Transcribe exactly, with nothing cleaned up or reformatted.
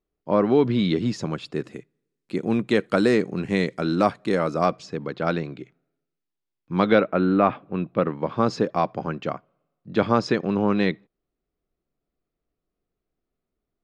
اور وہ بھی یہی سمجھتے تھے کہ ان کے قلعے انہیں اللہ کے عذاب سے بچا لیں گے، مگر اللہ ان پر وہاں سے آ پہنچا جہاں سے انہوں نے